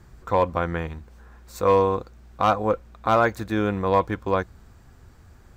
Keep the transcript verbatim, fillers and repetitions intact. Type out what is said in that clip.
called by main. So I, what I like to do, and a lot of people like